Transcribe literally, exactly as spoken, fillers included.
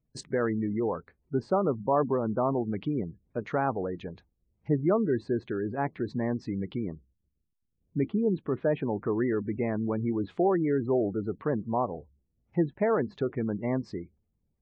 Westbury, New York, the son of Barbara and Donald McKeon, a travel agent. His younger sister is actress Nancy McKeon. McKeon's professional career began when he was four years old as a print model. His parents took him and Nancy